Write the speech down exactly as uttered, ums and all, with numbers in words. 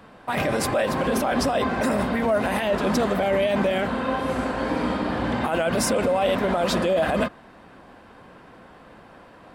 Back in the split, but it sounds like we weren't ahead until the very end there. And I'm just so delighted we managed to do it. And